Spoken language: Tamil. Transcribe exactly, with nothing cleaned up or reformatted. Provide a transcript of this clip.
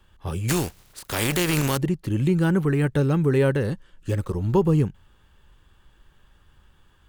ஐயோ! ஸ்கை டைவிங் மாதிரி த்ரில்லிங்கான விளையாட்டெல்லாம் விளையாட எனக்கு ரொம்ப பயம்.